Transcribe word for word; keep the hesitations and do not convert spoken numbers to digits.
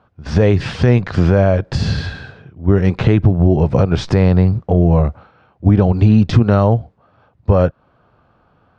they think that we're incapable of understanding or we don't need to know. But